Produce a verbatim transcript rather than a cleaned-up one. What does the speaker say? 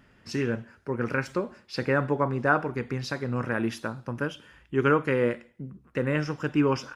siguen, porque el resto se queda un poco a mitad porque piensa que no es realista. Entonces, yo creo que tener esos objetivos